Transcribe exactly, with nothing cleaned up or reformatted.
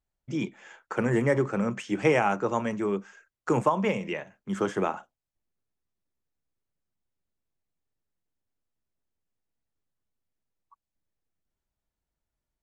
地，可能人家就可能匹配啊，各方面就更方便一点，你说是吧？